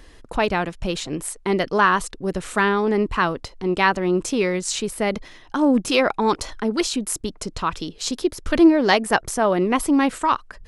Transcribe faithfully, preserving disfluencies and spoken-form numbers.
quite out of patience, and at last, with a frown and pout and gathering tears, she said, "Oh, dear aunt, I wish you'd speak to Totty. She keeps putting her legs up so and messing my frock."